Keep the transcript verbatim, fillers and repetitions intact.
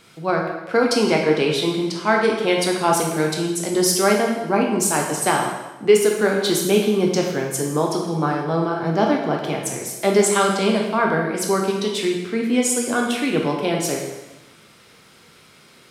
Work. Protein degradation can target cancer-causing proteins and destroy them right inside the cell. This approach is making a difference in multiple myeloma and other blood cancers, and is how Dana-Farber is working to treat previously untreatable cancer.